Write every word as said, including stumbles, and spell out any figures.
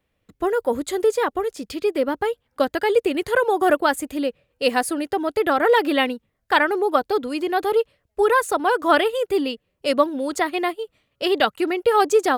ଆପଣ କହୁଛନ୍ତି ଯେ ଆପଣ ଚିଠିଟି ଦେବାପାଇଁ ଗତକାଲି ତିନି ଥର ମୋ ଘରକୁ ଆସିଥିଲେ । ଏହା ଶୁଣି ତ ମୋତେ ଡର ଲାଗିଲାଣି, କାରଣ ମୁଁ ଗତ ଦୁଇ ଦିନ ଧରି ପୂରା ସମୟ ଘରେ ହିଁ ଥିଲି, ଏବଂ ମୁଁ ଚାହେଁ ନାହିଁ ଏହି ଡକ୍ୟୁମେଣ୍ଟଟି ହଜିଯାଉ।